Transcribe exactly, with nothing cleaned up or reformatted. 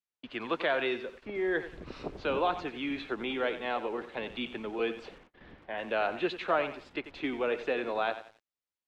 you can look out is up here. So lots of views for me right now, but we're kind of deep in the woods. And uh, I'm just trying to stick to what I said in the last